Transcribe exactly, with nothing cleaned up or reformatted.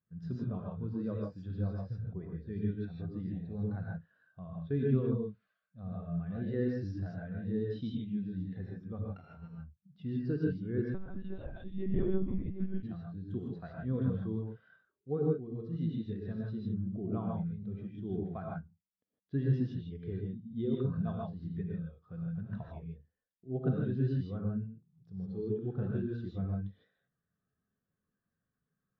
吃不到，或是要吃就是要吃很贵的，所以就想说自己做做看啊，所以就呃买了一些食材，买了一些器具，就自己开始乱搞。其实这几个月也没有想是做菜，因为我想说，我我我自己其实也相信，如果让我每天都去做饭，这件事情也可以，也有可能让我自己变得很很讨厌。我可能就是喜欢怎么说，我可能就是喜欢